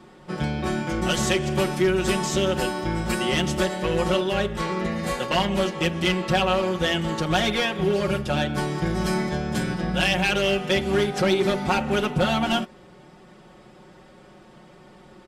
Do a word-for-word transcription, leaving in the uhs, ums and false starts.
A six-foot fuse inserted with the end split for the light. The bomb was dipped in tallow then to make it watertight. They had a big retriever pup with a permanent